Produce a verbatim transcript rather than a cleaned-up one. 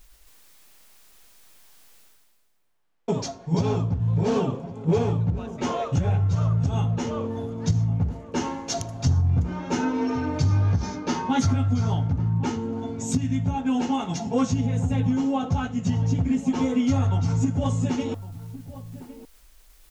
Whoa, whoa, whoa, yeah, huh. Mais tranquilão, se liga meu mano, hoje recebe o ataque de tigre siberiano. Se você me